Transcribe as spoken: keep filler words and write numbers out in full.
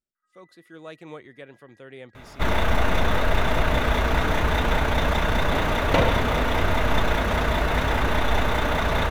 Folks, if you're liking what you're getting from thirty M P C,